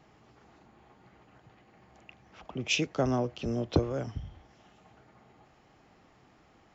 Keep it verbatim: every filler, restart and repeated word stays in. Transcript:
включи канал кино тв